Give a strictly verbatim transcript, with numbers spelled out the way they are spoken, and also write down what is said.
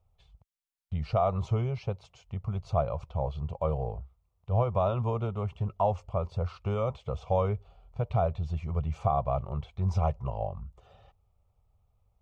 Die Schadenshöhe schätzt die Polizei auf tausend Euro. Der Heuballen wurde durch den Aufprall zerstört, das Heu verteilte sich über die Fahrbahn und den Seitenraum.